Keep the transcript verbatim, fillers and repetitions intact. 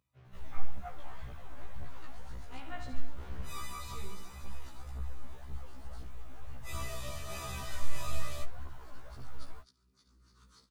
I imagine shoes.